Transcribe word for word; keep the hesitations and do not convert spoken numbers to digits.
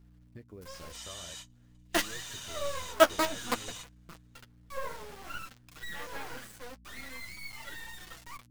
Nicholas, I saw it.